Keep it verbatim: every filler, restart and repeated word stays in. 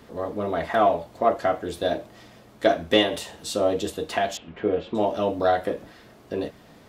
one of my HAL quadcopters that got bent, so I just attached it to a small L bracket, and it